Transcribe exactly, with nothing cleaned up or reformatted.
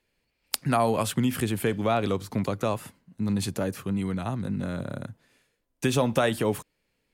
Nou, als ik me niet vergis, in februari loopt het contract af. En dan is het tijd voor een nieuwe naam. En uh, het is al een tijdje over